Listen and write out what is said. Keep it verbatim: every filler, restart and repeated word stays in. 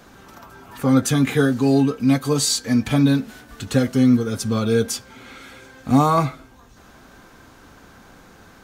Found a ten karat gold necklace and pendant detecting, but that's about it. Uh,